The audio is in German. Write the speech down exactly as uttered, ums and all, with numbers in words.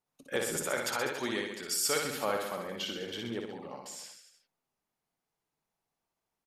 Es ist ein Teilprojekt des Certified Financial Engineer Programms.